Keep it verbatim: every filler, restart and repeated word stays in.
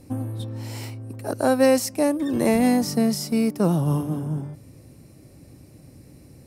y cada vez que necesito